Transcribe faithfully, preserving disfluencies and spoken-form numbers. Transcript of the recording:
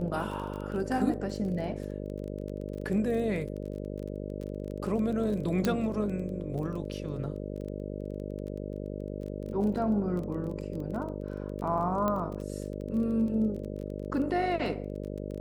뭔가 그러지 않을까 그, 싶네. 근데 그러면은 농작물은 뭘로 키우나? 농작물 뭘로 키우나? 아, 음, 근데